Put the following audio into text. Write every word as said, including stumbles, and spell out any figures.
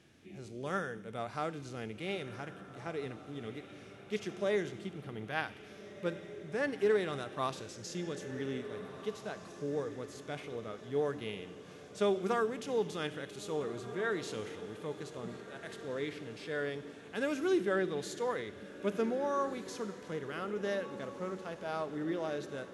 has learned about how to design a game, how to, how to you know, get, get your players and keep them coming back. But then iterate on that process and see what's really, like, get to that core of what's special about your game. So with our original design for Extrasolar, it was very social. We focused on exploration and sharing, and there was really very little story. But the more we sort of played around with it, we got a prototype out, we realized that